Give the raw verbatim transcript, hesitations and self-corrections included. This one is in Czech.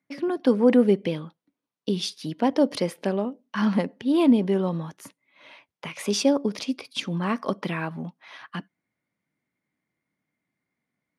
Všechno tu vodu vypil. I štípat to přestalo, ale pěny bylo moc. Tak si šel utřít čumák o trávu a